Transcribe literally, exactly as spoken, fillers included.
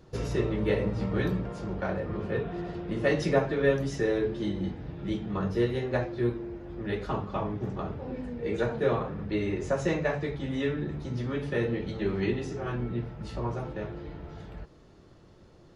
C'est une guerre du monde, si vous parlez de fait. Il fait un petit gâteau vermicelle qui dit manger un gâteau, les crème crème. Exactement. Mais ça, c'est un gâteau qui qui du monde fait innover, c'est différentes affaires.